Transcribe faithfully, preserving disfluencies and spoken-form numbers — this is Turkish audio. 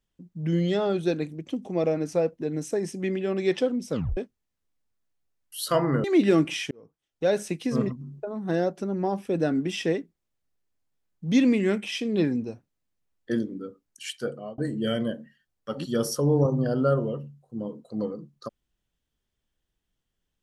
dünya üzerindeki bütün kumarhane sahiplerinin sayısı bir milyonu geçer mi sence? bir Sanmıyorum. milyon kişi yok. Yani sekiz Hı milyon hı. insanın hayatını mahveden bir şey bir milyon kişinin elinde. Elinde. İşte abi yani bak yasal olan yerler var kumar, kumarın.